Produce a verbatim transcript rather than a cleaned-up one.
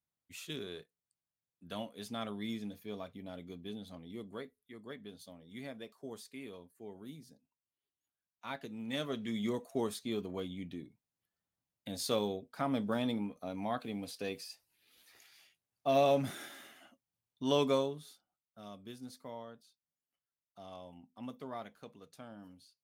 You should. Don't. It's not a reason to feel like you're not a good business owner. You're a great. You're a great business owner. You have that core skill for a reason. I could never do your core skill the way you do. And so, common branding and uh, marketing mistakes. Um, logos, uh, business cards. Um, I'm gonna throw out a couple of terms